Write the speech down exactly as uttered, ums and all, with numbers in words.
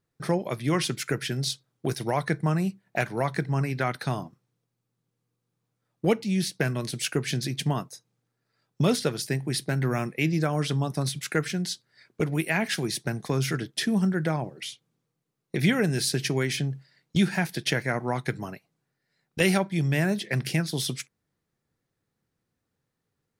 Control of your subscriptions with Rocket Money at rocket money dot com. What do you spend on subscriptions each month? Most of us think we spend around eighty dollars a month on subscriptions, but we actually spend closer to two hundred dollars. If you're in this situation, you have to check out Rocket Money. They help you manage and cancel subscriptions